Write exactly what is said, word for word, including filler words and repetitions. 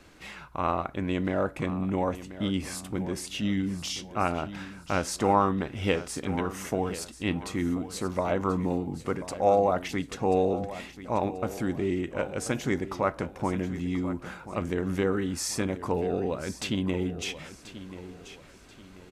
Uh, in the American uh, Northeast, the American when this huge uh, uh, storm hits and they're forced into survivor mode, but it's all actually told uh, through the uh, essentially the collective point of view of their very cynical uh, teenage